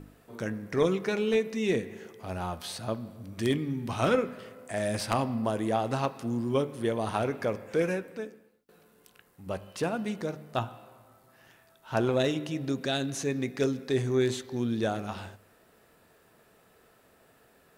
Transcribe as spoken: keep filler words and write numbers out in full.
Control कर लेती है और आप सब दिन भर ऐसा मर्यादा पूर्वक व्यवहार करते रहते। बच्चा भी करता। हलवाई की दुकान से निकलते हुए स्कूल जा रहा है,